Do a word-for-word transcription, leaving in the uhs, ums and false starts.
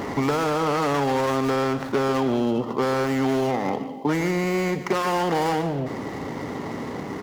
يصلى ولسوف يعطيك ربك